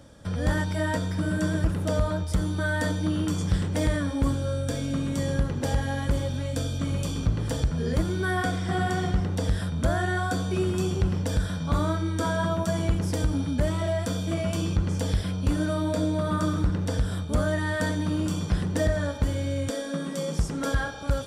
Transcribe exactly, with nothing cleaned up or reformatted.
Like I could fall to my knees and worry about everything. Well, it might hurt, but I'll be on my way to better things. You don't want what I need. The bill is my